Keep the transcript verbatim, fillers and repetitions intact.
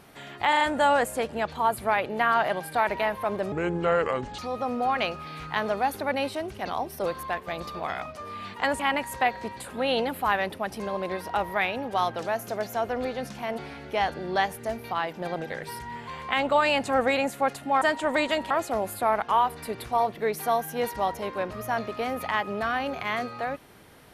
And though it's taking a pause right now, it'll start again from the midnight until the morning. And the rest of our nation can also expect rain tomorrow. And can expect between five and twenty millimeters of rain, while the rest of our southern regions can get less than five millimeters. And going into our readings for tomorrow, central region will start off to twelve degrees Celsius, while Daegu and Busan begins at nine and thirteen.